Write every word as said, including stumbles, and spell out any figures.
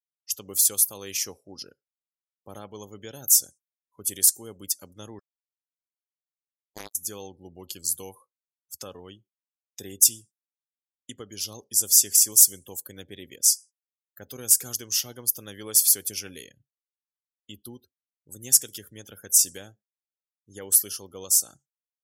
чтобы все стало еще хуже. Пора было выбираться, хоть и рискуя быть обнаруженным. Сделал глубокий вздох, второй, третий и побежал изо всех сил с винтовкой наперевес, которая с каждым шагом становилась все тяжелее. И тут, в нескольких метрах от себя, я услышал голоса.